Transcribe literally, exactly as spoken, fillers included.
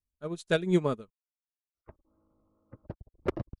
I was telling you, mother.